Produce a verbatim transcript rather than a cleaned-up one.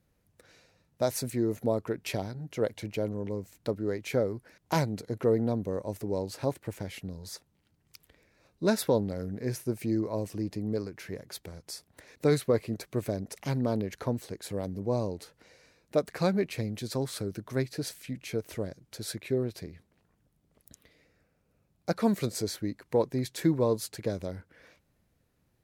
That's the view of Margaret Chan, Director General of W H O, and a growing number of the world's health professionals. Less well known is the view of leading military experts, those working to prevent and manage conflicts around the world, that climate change is also the greatest future threat to security. A conference this week brought these two worlds together